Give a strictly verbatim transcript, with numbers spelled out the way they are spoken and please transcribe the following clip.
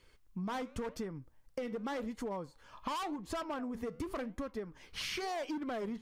my totem and my rituals? How would someone with a different totem share in my rituals?